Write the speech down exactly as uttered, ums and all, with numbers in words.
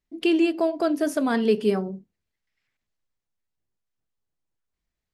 के लिए कौन कौन सा सामान लेके आऊं?